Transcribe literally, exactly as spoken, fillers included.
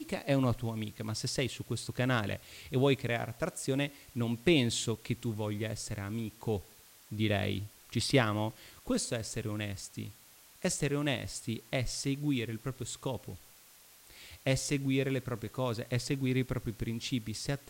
è una tua amica, ma se sei su questo canale e vuoi creare attrazione, non penso che tu voglia essere amico di lei. Ci siamo? Questo è essere onesti. Essere onesti è seguire il proprio scopo, è seguire le proprie cose, è seguire i propri principi. Se